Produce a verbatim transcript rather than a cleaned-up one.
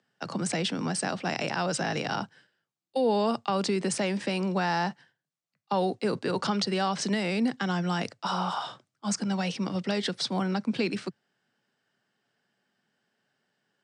a conversation with myself like eight hours earlier. Or I'll do the same thing where I'll, it'll, it'll come to the afternoon and I'm like, oh, I was going to wake him up with a blowjob this morning and I completely forgot.